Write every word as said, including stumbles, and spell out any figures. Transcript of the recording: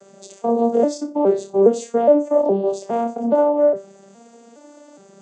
Follow this voice for a shred for almost half an hour.